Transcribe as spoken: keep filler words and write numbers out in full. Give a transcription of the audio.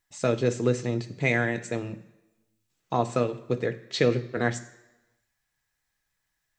So just listening to parents and also with their children are